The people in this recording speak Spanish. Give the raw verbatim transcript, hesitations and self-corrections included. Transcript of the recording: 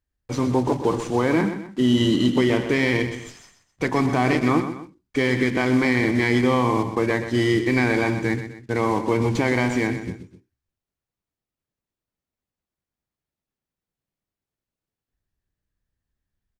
un poco por fuera y, y pues ya te, te contaré, ¿no? ¿Qué, qué tal me, me ha ido pues de aquí en adelante? Pero pues muchas gracias.